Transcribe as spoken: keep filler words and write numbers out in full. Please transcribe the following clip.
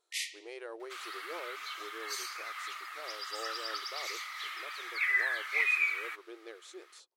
We made our way to the yard, where there were the tracks of the cars all around about it, but nothing but the wild horses have ever been there since.